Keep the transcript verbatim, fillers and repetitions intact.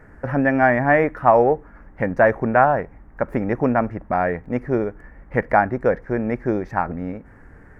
จะทำยังไงให้เขาเห็นใจคุณได้กับสิ่งที่คุณทำผิดไปนี่คือเหตุการณ์ที่เกิดขึ้นนี่คือฉากนี้